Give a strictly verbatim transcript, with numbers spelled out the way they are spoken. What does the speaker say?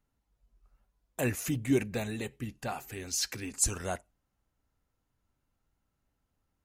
Elle figure dans l'épitaphe inscrite sur la